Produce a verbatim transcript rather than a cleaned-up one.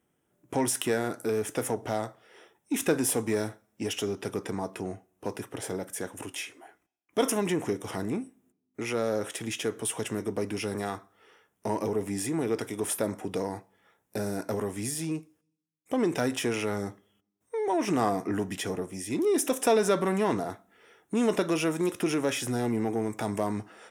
polskie w T V P i wtedy sobie jeszcze do tego tematu po tych preselekcjach wrócimy. Bardzo Wam dziękuję, kochani, że chcieliście posłuchać mojego bajdurzenia o Eurowizji, mojego takiego wstępu do e, Eurowizji. Pamiętajcie, że można lubić Eurowizję. Nie jest to wcale zabronione. Mimo tego, że niektórzy Wasi znajomi mogą tam Wam